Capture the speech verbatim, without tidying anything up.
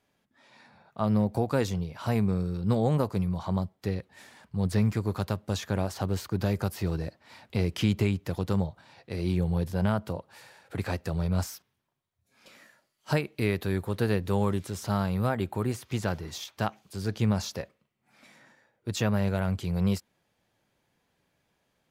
あの公開時にハイムの音楽にもハマって、もう全曲片っ端からサブスク大活用で、えー、聴いていったことも、えー、いい思い出だなと振り返って思います。はい、えー、ということで同率さんいはリコリスピザでした。続きまして内山映画ランキングに